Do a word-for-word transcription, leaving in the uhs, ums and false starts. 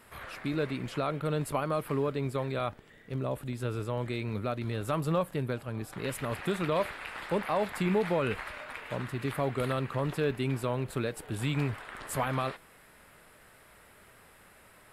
Spieler, die ihn schlagen können. Zweimal verlor Ding Song ja im Laufe dieser Saison gegen Wladimir Samsonov, den Weltranglisten Ersten aus Düsseldorf. Und auch Timo Boll vom T T V Gönnern konnte Ding Song zuletzt besiegen. Zweimal